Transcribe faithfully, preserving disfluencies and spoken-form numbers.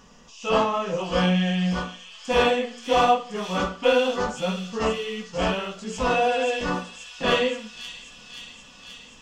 Shy away, take up your weapons and prepare to slay. Aim